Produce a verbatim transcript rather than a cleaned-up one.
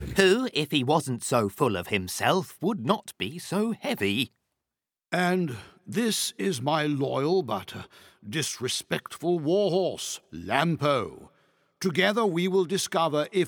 who, if he wasn't so full of himself, would not be so heavy. And this is my loyal but uh, disrespectful warhorse, Lampo. Together we will discover if